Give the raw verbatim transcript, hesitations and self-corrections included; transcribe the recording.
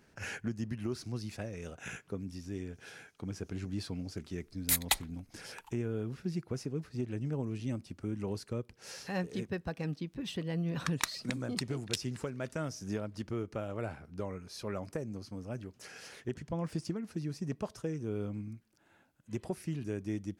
Le début de l'osmosifère, comme disait, comment elle s'appelle, j'ai oublié son nom, celle qui, qui nous a inventé le nom. Et euh, vous faisiez quoi ? C'est vrai, vous faisiez de la numérologie un petit peu, de l'horoscope ? Un petit et... peu, pas qu'un petit peu, je fais de la numérologie. Non, mais un petit peu, vous passiez une fois le matin, c'est-à-dire un petit peu, pas, voilà, dans, sur l'antenne d'Osmose Radio. Et puis pendant le festival, vous faisiez aussi des portraits, de, des profils, de, des, des,